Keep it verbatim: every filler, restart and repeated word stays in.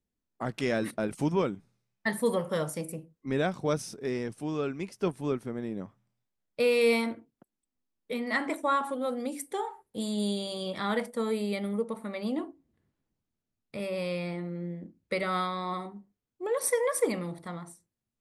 ¿A qué? ¿Al, al fútbol? Al fútbol juego, sí, sí. Mirá, ¿jugás eh, fútbol mixto o fútbol femenino? Eh, en- Antes jugaba fútbol mixto y ahora estoy en un grupo femenino. Eh, pero no sé, no sé qué me gusta más.